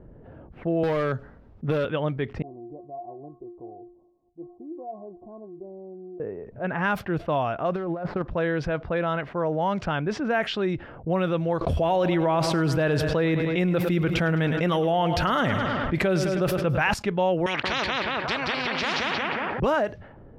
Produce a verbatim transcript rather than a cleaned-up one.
for the, the Olympic team and get that Olympic gold. The FIBA has kind of been an afterthought. Other lesser players have played on it for a long time. This is actually one of the more quality rosters that has played in the FIBA tournament in a long time because the, the basketball World Cup. But